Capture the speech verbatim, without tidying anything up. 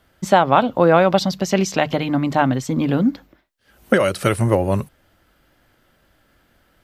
Sävall och jag jobbar som specialistläkare inom internmedicin i Lund. Och jag heter Fredrik von Wåven.